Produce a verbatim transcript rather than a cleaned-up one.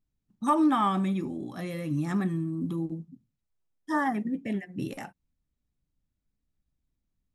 ห้องนอนมาอยู่อะไรอย่างเงี้ยมันดูใช่ไม่เป็นระเบียบ